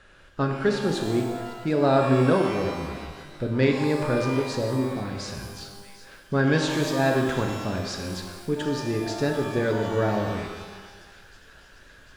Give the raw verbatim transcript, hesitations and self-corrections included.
On Christmas week, he allowed me no bread money, but made me a present of seventy-five cents. My mistress added twenty-five cents, which was the extent of their liberality.